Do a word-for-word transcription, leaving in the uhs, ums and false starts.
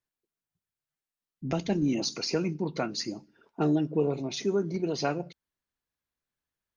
Va tenir especial importància en l'enquadernació de llibres àrabs.